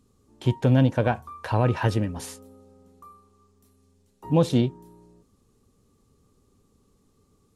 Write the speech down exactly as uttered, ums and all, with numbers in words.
きっと何かが変わり始めます。もし